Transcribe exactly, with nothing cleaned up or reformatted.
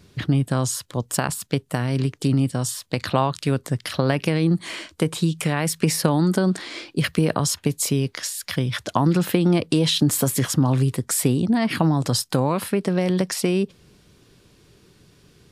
Ich nicht als Prozessbeteiligte, nicht als Beklagte oder Klägerin dorthin gereist bin, sondern ich bin als Bezirksgericht Andelfingen. Erstens, dass ich es mal wieder gesehen habe. Ich habe mal das Dorf wieder sehen.